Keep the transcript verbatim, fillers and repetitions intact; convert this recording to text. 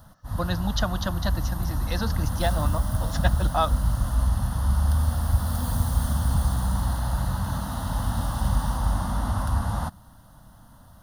pones mucha, mucha, mucha atención, dices, eso es cristiano, ¿no? O sea, la...